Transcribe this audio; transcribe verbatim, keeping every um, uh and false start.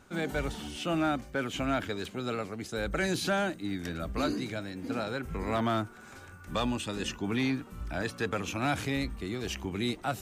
De persona a personaje, después de la revista de prensa y de la plática de entrada del programa, vamos a descubrir a este personaje que yo descubrí hace